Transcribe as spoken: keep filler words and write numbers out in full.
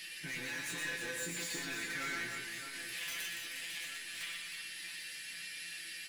I mean, that's it. That's the extent of the code.